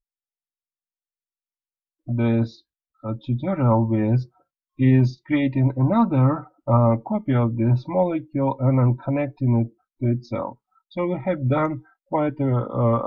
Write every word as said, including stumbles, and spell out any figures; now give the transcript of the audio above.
This uh, tutorial with is creating another uh, copy of this molecule and then connecting it to itself. So we have done quite a uh,